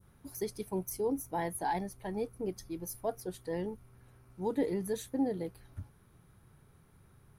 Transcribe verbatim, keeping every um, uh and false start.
Sich die Funktionsweise eines Planetengetriebes vorzustellen, wurde Ilse schwindelig.